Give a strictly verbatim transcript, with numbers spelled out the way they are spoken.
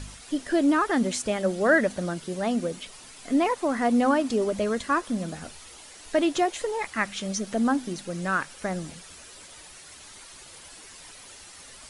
He could not understand a word of the monkey language, and therefore had no idea what they were talking about, but he judged from their actions that the monkeys were not friendly.